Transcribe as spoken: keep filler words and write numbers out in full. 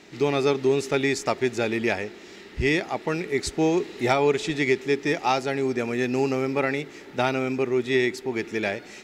दोन हजार दोन साली स्थापित झालेली आहे। हे आपण एक्सपो ह्या वर्षी जे घेतले ते आज आणि उद्या म्हणजे नऊ नोव्हेंबर आणि दहा नोव्हेंबर रोजी हे एक्सपो घेतलेले आहे।